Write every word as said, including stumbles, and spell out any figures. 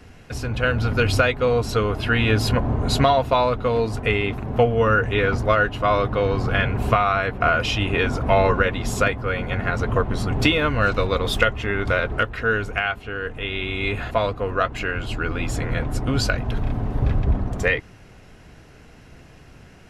in terms of their cycle, so three is sm small follicles, a four is large follicles, and five, uh, she is already cycling and has a corpus luteum, or the little structure that occurs after a follicle ruptures, releasing its oocyte. Take.